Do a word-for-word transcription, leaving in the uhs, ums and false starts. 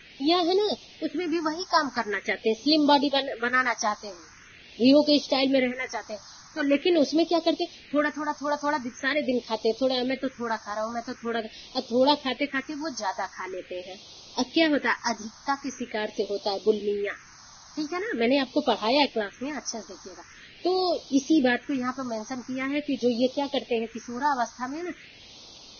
यह है ना, उसमें भी वही काम करना चाहते हैं, स्लिम बॉडी बन, बनाना चाहते हैं, हीरो के स्टाइल में रहना चाहते हैं। तो लेकिन उसमें क्या करते, थोड़ा थोड़ा थोड़ा थोड़ा सारे दिन खाते, थोड़ा मैं तो थोड़ा खा रहा हूँ, मैं तो थोड़ा, और थोड़ा खाते खाते वो ज्यादा खा लेते हैं। अब क्या होता है, अधिकता के शिकार से होता है बुलिमिया। ठीक है ना, मैंने आपको पढ़ाया है क्लास में, अच्छा से देखिएगा। तो इसी बात को यहाँ पर मेंशन किया है कि जो ये क्या करते हैं किशोरावस्था में ना,